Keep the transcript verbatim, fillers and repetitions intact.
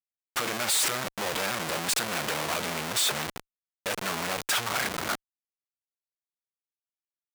För det mesta var det enda mister Madden hade minne som ett nummer av Time.